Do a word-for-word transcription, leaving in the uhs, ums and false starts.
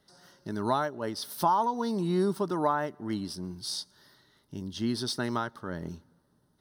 in the right ways, following you for the right reasons. In Jesus' name I pray.